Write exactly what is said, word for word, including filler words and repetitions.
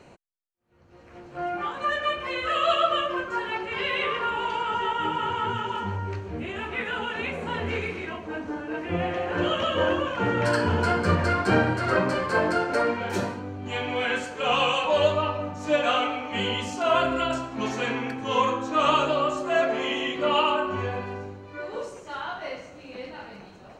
¿Tú sabes quién ha venido?